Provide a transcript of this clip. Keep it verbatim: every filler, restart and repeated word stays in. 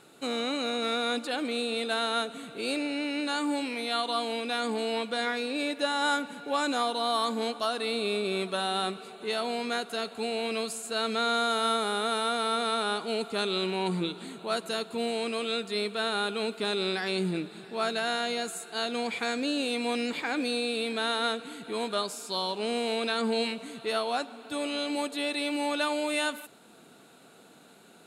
جميلا إنهم يرونه بعيدا ونراه قريبا يوم تكون السماء كالمهل وتكون الجبال كالعهن ولا يسأل حميم حميما يبصرونهم يود المجرم لو يفتح